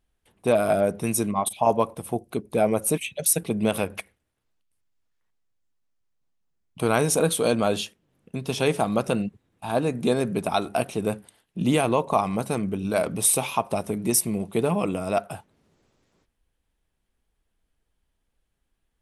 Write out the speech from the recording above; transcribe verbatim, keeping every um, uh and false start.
ت- تنزل مع اصحابك تفك بتاع، ما تسيبش نفسك لدماغك. طب انا عايز اسالك سؤال معلش، انت شايف عامه هل الجانب بتاع الاكل ده ليه علاقه عامه بال... بالصحه بتاعت الجسم وكده ولا لا؟